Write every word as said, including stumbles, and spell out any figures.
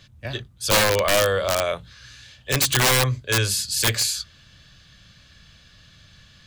Yeah. So our uh, Instagram is six